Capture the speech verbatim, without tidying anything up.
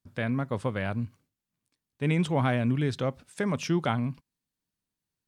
Danmark og for verden. Den intro har jeg nu læst op femogtyve gange.